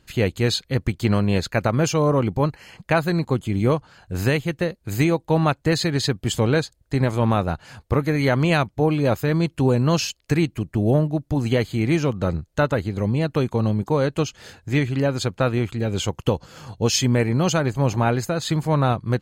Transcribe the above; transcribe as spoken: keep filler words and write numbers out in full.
ψηφιακές επικοινωνίες. Κατά μέσο όρο λοιπόν κάθε νοικοκυριό δέχεται δύο κόμμα τέσσερα επιστολές την εβδομάδα. Πρόκειται για μια απώλεια θέμη του ενός τρίτου του όγκου που διαχειρίζονταν τα ταχυδρομεία το οικονομικό έτος δύο χιλιάδες επτά δύο χιλιάδες οκτώ. Ο σημερινός αριθμός μάλιστα, σύμφωνα με